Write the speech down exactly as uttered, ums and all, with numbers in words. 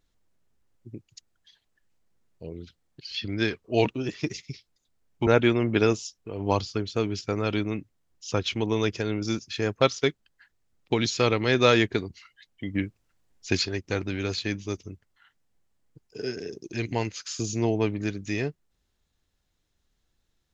Abi, şimdi or senaryonun biraz varsayımsal bir senaryonun saçmalığına kendimizi şey yaparsak polisi aramaya daha yakınım. Çünkü seçeneklerde biraz şeydi zaten. Ee, en mantıksız ne olabilir diye.